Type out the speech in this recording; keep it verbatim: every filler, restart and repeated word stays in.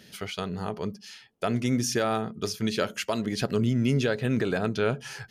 verstanden habe. Und dann ging es ja, das finde ich auch spannend, ich habe noch nie Ninja kennengelernt, ja,